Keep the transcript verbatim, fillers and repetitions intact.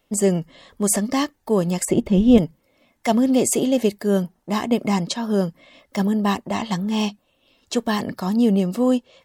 Rừng, một sáng tác của nhạc sĩ Thế Hiển. Cảm ơn nghệ sĩ Lê Việt Cường đã đệm đàn cho Hường. Cảm ơn bạn đã lắng nghe. Chúc bạn có nhiều niềm vui